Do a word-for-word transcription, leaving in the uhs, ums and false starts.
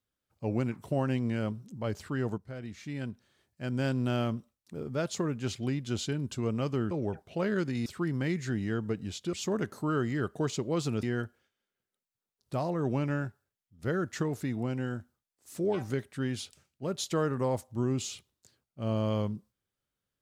a win at Corning uh, by three over Patty Sheehan. And then um, that sort of just leads us into another where player of the three major year, but you still sort of career year. Of course, it wasn't a year. Dollar winner, Vare Trophy winner, four yeah. victories. Let's start it off, Bruce. Um,